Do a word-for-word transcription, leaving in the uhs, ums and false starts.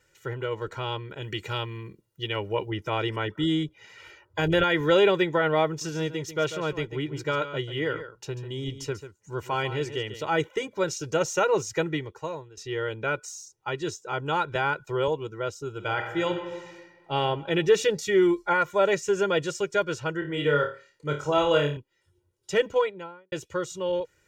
for him to overcome and become, you know, what we thought he might be. And then I really don't think Brian Robinson is anything special. I think Wheaton's got a year to need to refine his game. So I think once the dust settles, it's going to be McClellan this year. And that's, I just, I'm not that thrilled with the rest of the backfield. Um, in addition to athleticism, I just looked up his one hundred meter McClellan. ten point nine is personal